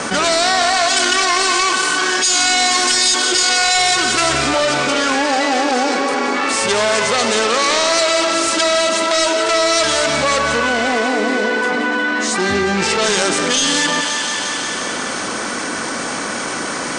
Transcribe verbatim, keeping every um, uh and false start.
Слушая скрип